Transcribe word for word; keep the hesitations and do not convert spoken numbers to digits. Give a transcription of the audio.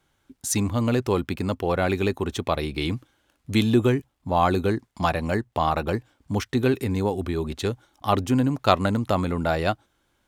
സിംഹങ്ങളെ തോൽപ്പിക്കുന്ന പോരാളികളെക്കുറിച്ച് പറയുകയും വില്ലുകൾ, വാളുകൾ, മരങ്ങൾ, പാറകൾ, മുഷ്ടികൾ എന്നിവ ഉപയോഗിച്ച് അർജുനനും കർണ്ണനും തമ്മിലുണ്ടായ